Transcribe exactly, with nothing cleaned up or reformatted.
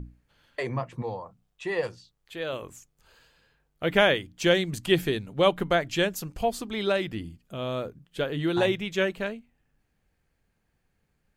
Hey, much more. Cheers. Cheers. Okay, James Giffin. Welcome back, gents, and possibly lady. Uh, are you a lady, J K?